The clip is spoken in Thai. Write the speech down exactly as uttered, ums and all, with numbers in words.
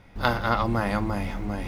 อ่าอ่าเอาใหม่เอาใหม่เอาใหม่